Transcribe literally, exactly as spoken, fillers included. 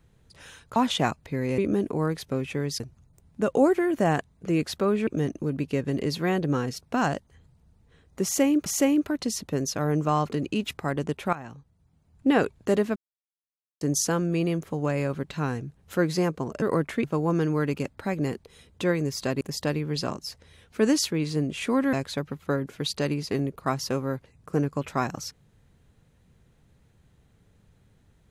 washout period, treatment or exposure is the order that the exposure treatment would be given is randomized, but the same, same participants are involved in each part of the trial. Note that if a in some meaningful way over time, for example, or treat if a woman were to get pregnant during the study, the study results. For this reason, shorter effects are preferred for studies in crossover clinical trials.